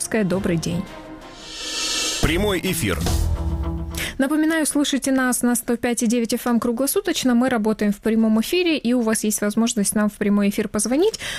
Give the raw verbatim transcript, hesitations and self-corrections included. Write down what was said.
Добрый день. Прямой эфир. Напоминаю, слушайте нас на сто пять и девять эф эм круглосуточно. Мы работаем в прямом эфире, и у вас есть возможность нам в прямой эфир позвонить.